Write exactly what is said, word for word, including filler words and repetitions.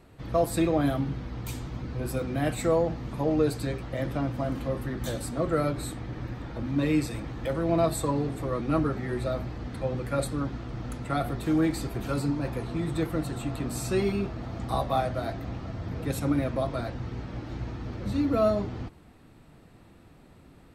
Called Cetal-M. It is a natural, holistic, anti-inflammatory for your pets. No drugs. Amazing. Everyone I've sold for a number of years, I've told the customer, try it for two weeks. If it doesn't make a huge difference that you can see, I'll buy it back. Guess how many I bought back? Zero.